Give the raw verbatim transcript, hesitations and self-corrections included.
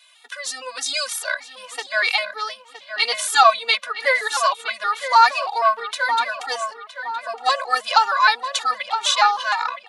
I presume it was you, sir, he said very angrily. And if so, you may prepare yourself for either a flogging or a return to your prison. For one or the other I am determined you shall have.